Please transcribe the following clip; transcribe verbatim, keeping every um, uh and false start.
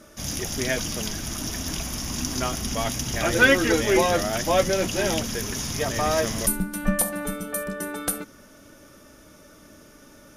If we had some, not Baca County. I think if we, five, right. five minutes now. If it was, you got five. Somewhere.